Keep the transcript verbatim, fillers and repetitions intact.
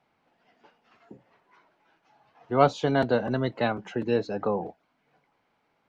He was seen at the enemy camp three days ago.